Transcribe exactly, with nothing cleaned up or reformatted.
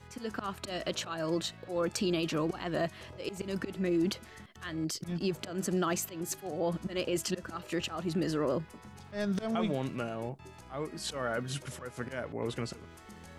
to look after a child or a teenager or whatever that is in a good mood and yeah. you've done some nice things for than it is to look after a child who's miserable. And then we... I want now. I, sorry, I just before I forget what I was going to say.